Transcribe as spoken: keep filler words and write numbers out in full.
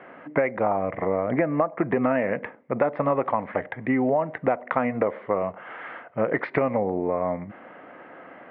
Pegar. Again, not to deny it, but that's another conflict. Do you want that kind of uh, uh, external um,